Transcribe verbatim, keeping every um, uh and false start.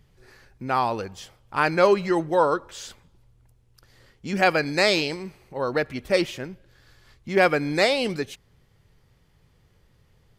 knowledge. I know your works. You have a name or a reputation. You have a name that you